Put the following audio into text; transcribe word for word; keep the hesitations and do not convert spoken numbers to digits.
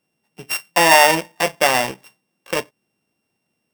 It's all about